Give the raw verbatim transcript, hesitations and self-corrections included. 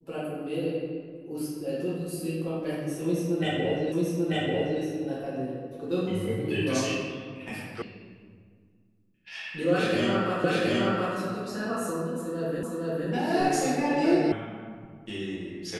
para comer, os, é, todos ficam apertados, um em cima da Igual, mesa, um em cima da igual. mesa, um em cima da cadeira. Fica todo mundo Perfeito, igual. sim. E eu acho que é uma parte, eu acho que é uma parte só de observação, né? Você vai vendo, você vai vendo que É, que você vai vendo. e você